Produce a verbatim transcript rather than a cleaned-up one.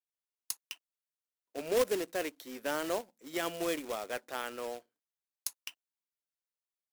Umuthi ni tariki ithano ya mweri wa gatano.